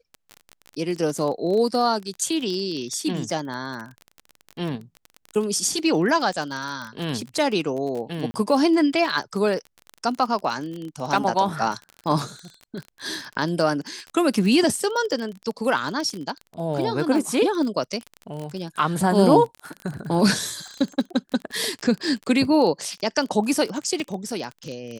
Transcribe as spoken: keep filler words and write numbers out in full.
예를 들어서 오 더하기 칠이 십이잖아. 응. 응. 그럼 십이 올라가잖아. 응. 십자리로. 응. 뭐 그거 했는데 아, 그걸 깜빡하고 안 더한다던가. 어. 안 더한. 그럼 이렇게 위에다 쓰면 되는데 또 그걸 안 하신다? 어, 그냥 왜 하나, 그러지? 그냥 하는 것 같아. 어. 그냥 암산으로? 어. 어. 그 그리고 약간 거기서 확실히 거기서 약해.